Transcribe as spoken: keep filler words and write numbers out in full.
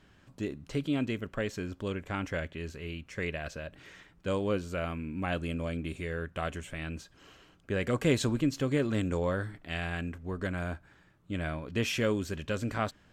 The, taking on David Price's bloated contract is a trade asset, though it was um, mildly annoying to hear Dodgers fans be like, okay, so we can still get Lindor, and we're going to, you know, this shows that it doesn't cost